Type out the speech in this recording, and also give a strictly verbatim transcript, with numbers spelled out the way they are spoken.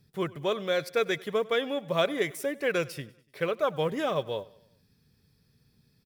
Football ମ୍ୟାଚ୍‌ଟା ଦେଖିବା ପାଇଁ ମୁଁ ଭାରି ଏକ୍ସାଇଟେଡ୍ ଅଛି! ଖେଳଟା ବଢ଼ିଆ ହବ ।